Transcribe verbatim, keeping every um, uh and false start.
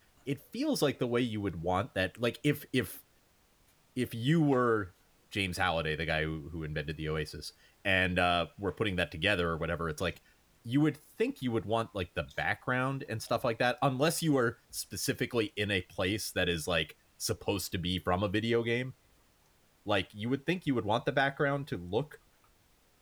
it feels like the way you would want that. Like if if if you were James Halliday, the guy who, who invented the Oasis, and uh, we're putting that together or whatever, it's like you would think you would want like the background and stuff like that, unless you are specifically in a place that is like supposed to be from a video game. Like you would think you would want the background to look